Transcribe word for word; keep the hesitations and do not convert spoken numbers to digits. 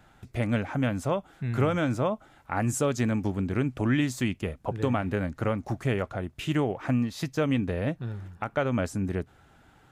집행을 하면서 음. 그러면서 안 써지는 부분들은 돌릴 수 있게 법도 네. 만드는 그런 국회의 역할이 필요한 시점인데 음. 아까도 말씀드렸